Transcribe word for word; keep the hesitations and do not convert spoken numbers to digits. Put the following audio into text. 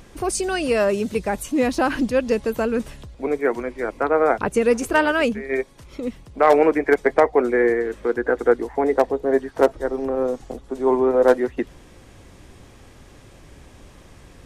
Am fost și noi uh, implicați, nu-i așa? George, te salut! Bună ziua, bună ziua! Da, da, da! Ați înregistrat la noi? De... Da, unul dintre spectacolele de teatru radiofonic a fost înregistrat chiar în, în studioul Radio Hit.